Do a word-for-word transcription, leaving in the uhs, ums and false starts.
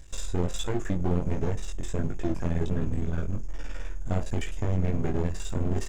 So Sophie bought me this December two thousand eleven. Uh, so she came in with this, and this